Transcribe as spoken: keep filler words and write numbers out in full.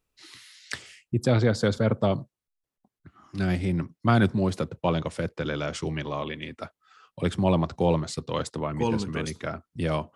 Itse asiassa, jos vertaa näihin, mä en nyt muista, että paljonko Vettelillä ja Schumilla oli niitä, oliko molemmat kolmetoista vai miten se menikään? Joo.